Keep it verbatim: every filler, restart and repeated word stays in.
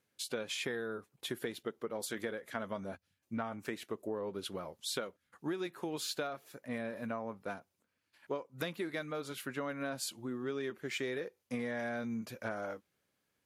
to share to Facebook, but also get it kind of on the non-Facebook world as well. So really cool stuff and, and all of that. Well, thank you again, Moses, for joining us. We really appreciate it. And uh,